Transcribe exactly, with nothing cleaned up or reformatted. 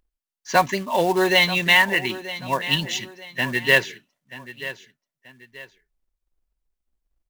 Something older than Something humanity, older than more humanity, ancient than the desert, than the desert, than the desert.